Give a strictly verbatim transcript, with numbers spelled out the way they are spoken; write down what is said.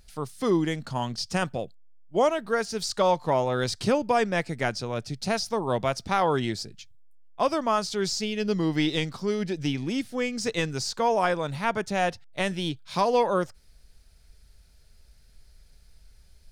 for food in Kong's temple. One aggressive Skullcrawler is killed by Mechagodzilla to test the robot's power usage. Other monsters seen in the movie include the Leafwings in the Skull Island habitat and the Hollow Earth